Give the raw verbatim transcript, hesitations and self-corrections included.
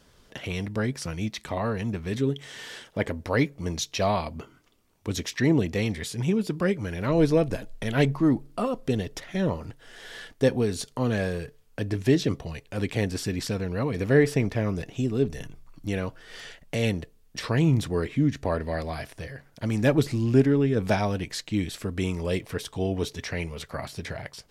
handbrakes on each car individually, like a brakeman's job, was extremely dangerous. And he was a brakeman, and I always loved that. And I grew up in a town that was on a, a division point of the Kansas City Southern Railway, the very same town that he lived in, you know, and trains were a huge part of our life there. I mean, that was literally a valid excuse for being late for school, was the train was across the tracks.